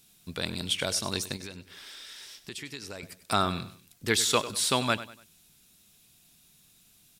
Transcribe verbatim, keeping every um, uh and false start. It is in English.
and stress and all these things. And the truth is, like, um, there's so so much